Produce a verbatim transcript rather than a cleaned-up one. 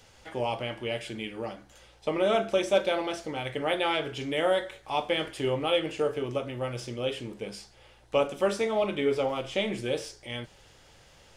op amp we actually need to run. So I'm going to go ahead and place that down on my schematic, and right now I have a generic op amp two. I'm not even sure if it would let me run a simulation with this. But the first thing I want to do is I want to change this, and